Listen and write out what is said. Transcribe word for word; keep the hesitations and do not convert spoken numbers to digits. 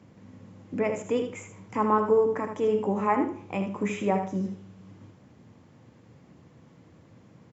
Breadsticks Tamago Kake Gohan and Kushiyaki